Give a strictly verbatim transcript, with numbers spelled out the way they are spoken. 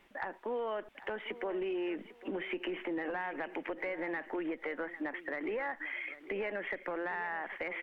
Ακούω τόση πολύ μουσική στην Ελλάδα που ποτέ δεν ακούγεται εδώ στην Αυστραλία. Πηγαίνω σε πολλά festival